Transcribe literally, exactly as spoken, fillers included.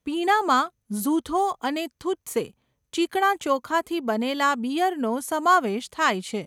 પીણાંમાં ઝુથો અને થુત્સે, ચીકણા ચોખાથી બનેલા બીયરનો સમાવેશ થાય છે.